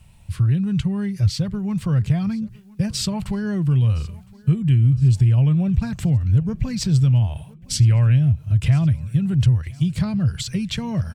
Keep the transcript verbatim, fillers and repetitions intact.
For inventory, a separate one for accounting? That's software overload. Odoo is the all-in-one platform that replaces them all. C R M, accounting, inventory, e-commerce, H R,